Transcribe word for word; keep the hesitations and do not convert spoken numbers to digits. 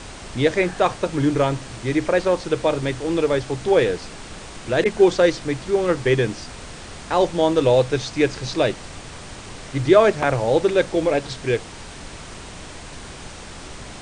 nege en tagtig miljoen rand deur die Vrystaatse Departement Onderwys voltooi is, bly die koshuis met tweehonderd beddens elf maande later steeds gesluit. Die D A het herhaaldelik kommer uitgespreek